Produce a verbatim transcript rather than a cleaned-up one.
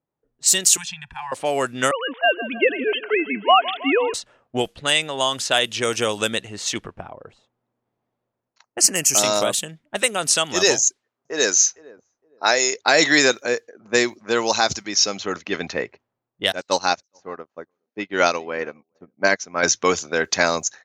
Since switching to power forward, Nerlens at the beginning of crazy block steals. Will playing alongside JoJo limit his superpowers? That's an interesting uh, question. I think on some level. It is. It is. It is. I, I agree that uh, they there will have to be some sort of give and take. Yeah. That they'll have to sort of like figure out a way to, to maximize both of their talents.